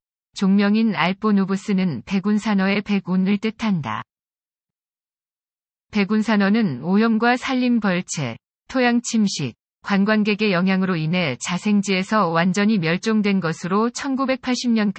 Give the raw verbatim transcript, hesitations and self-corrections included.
종명인 알포누부스는 백운산어의 백운을 뜻한다. 백운산어는 오염과 산림벌채, 토양침식, 관광객의 영향으로 인해 자생지에서 완전히 멸종된 것으로 천구백팔십 년